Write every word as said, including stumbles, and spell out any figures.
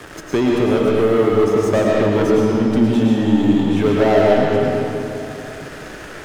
Feito, né? Porque você sabe que eu gosto muito de jogar, né?